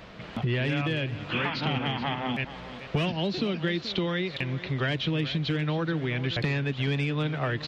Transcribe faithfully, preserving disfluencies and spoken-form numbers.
Yeah, yeah, you did. Great story. Well, also a great story, and congratulations are in order. We understand that you and Elin are